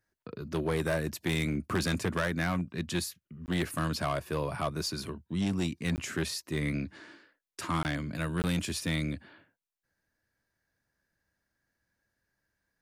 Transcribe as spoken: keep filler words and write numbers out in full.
the way that it's being presented right now, it just reaffirms how I feel, how this is a really interesting time and a really interesting